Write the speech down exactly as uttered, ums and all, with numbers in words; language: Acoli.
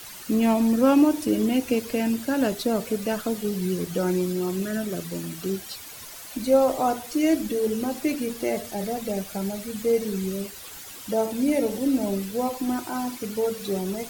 Nyom romo time keken ka laco ki dako guyie donyo i nyom meno labongo dic. Jo ot tye dul ma pigi tek adada ka ma gibedo iye dok myero gunong gwok ma a ki bot jo me